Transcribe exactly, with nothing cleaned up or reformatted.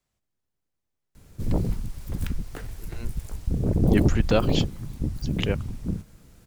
Il est plus dark, c'est clair.